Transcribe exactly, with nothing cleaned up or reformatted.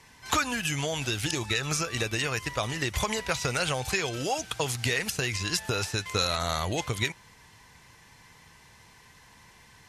Connu du monde des video games, il a d'ailleurs été parmi les premiers personnages à entrer au Walk of Game, ça existe, c'est un Walk of Game